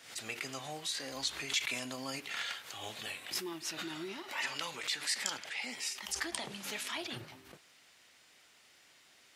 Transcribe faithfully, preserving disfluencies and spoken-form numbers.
He's making the whole sales pitch, candlelight, the whole thing. His mom said no yet? I don't know, but she looks kind of pissed. That's good. That means they're fighting.